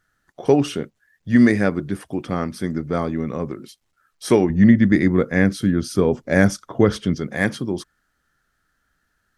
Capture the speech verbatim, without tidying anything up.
quotient, you may have a difficult time seeing the value in others. So you need to be able to answer yourself, ask questions, and answer those